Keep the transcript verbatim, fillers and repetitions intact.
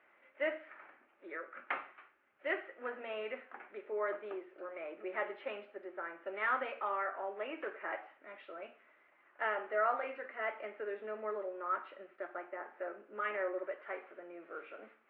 This year, this was made before these were made. We had to change the design. So now they are all laser cut, actually. Um, they're all laser cut, and so there's no more little notch and stuff like that. So mine are a little bit tight for the new version.